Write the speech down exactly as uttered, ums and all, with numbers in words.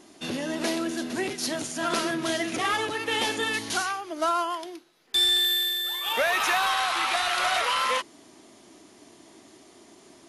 Billy Ray was a preacher's son. When his daddy would visit, come along. Great job! You got it right!